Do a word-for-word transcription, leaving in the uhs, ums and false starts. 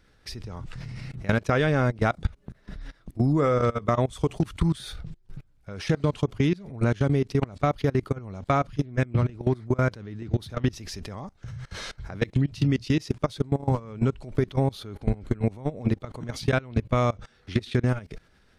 et cetera. Et à l'intérieur, il y a un gap où euh, ben, on se retrouve tous euh, chefs d'entreprise. On ne l'a jamais été, on ne l'a pas appris à l'école, on ne l'a pas appris même dans les grosses boîtes avec des gros services, et cetera. Avec multimétier, ce n'est pas seulement euh, notre compétence qu'on, que l'on vend. On n'est pas commercial, on n'est pas gestionnaire.